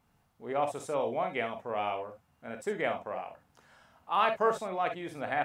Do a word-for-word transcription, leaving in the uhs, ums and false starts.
We also sell a one gallon per hour and a two gallon per hour. I personally like using the half